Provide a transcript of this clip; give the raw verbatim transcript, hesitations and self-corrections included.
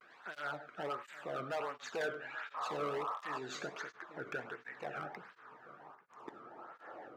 uh, out of uh, metal instead. So these steps are done to make that happen.